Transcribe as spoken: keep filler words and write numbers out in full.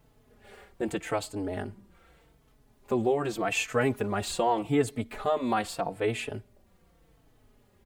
than to trust in man. The Lord is my strength and my song. He has become my salvation.